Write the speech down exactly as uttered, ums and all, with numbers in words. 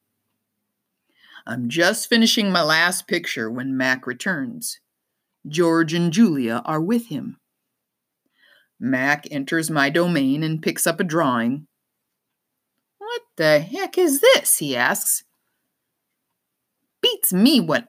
I'm just finishing my last picture when Mac returns. George and Julia are with him. Mac enters my domain and picks up a drawing. What the heck is this? He asks. Beats me what